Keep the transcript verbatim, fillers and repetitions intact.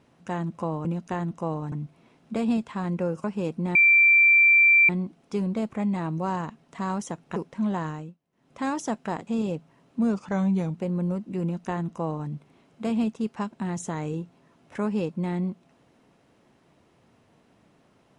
การก่อนในการก่อนได้ให้ทานโดยเพราะเหตุนั้นจึงได้พระนามว่าท้าวสักกะทั้งหลายท้าวสักกะเทพเมื่อครั้งยังเป็นมนุษย์อยู่ในการก่อนได้ให้ที่พักอาศัยเพราะเหตุนั้น